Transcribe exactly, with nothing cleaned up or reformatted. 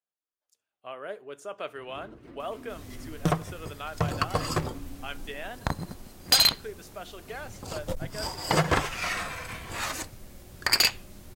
All right, what's up, everyone? Welcome to an episode of the nine by nine. I'm Dan, technically the special guest, but I guess it's